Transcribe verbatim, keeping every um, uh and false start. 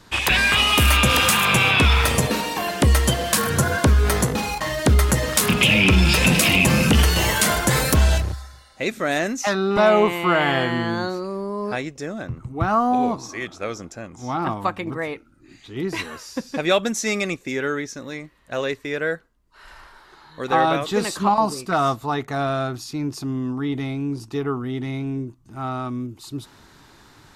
Hey, friends. Hello, friends. How you doing? Well... Oh, Siege, that was intense. Wow. That's fucking great. Jesus. Have y'all been seeing any theater recently? L A theater? Or thereabouts? Uh, just small weeks. stuff. Like, uh, I've seen some readings, did a reading, um, some